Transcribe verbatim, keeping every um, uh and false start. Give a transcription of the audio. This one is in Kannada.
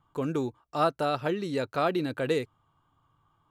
ಕೊಂಡು ಆತ ಹಳ್ಳಿಯ ಕಾಡಿನ ಕಡೆ